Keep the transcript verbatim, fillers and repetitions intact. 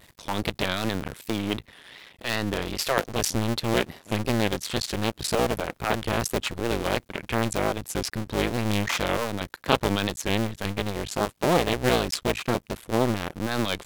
clunk it down in their feed, and uh, you start listening to it, thinking that it's just an episode of that podcast that you really like, but it turns out it's this completely new show, and like a couple minutes in, you're thinking to yourself, boy, they really switched up the format, and then like